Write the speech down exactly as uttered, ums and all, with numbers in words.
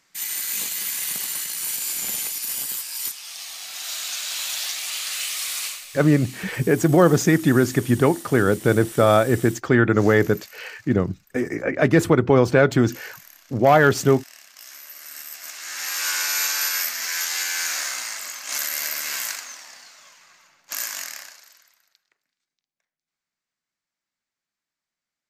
I mean, it's more of a safety risk if you don't clear it than if uh, if it's cleared in a way that, you know, I, I guess what it boils down to is why are snow